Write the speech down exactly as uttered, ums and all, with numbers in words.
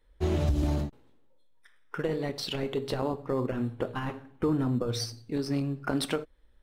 Today let's write a Java program to add two numbers using construct